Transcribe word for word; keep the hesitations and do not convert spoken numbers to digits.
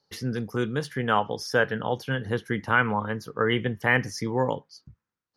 Additions include mystery novels set in alternate history timelines or even fantasy worlds.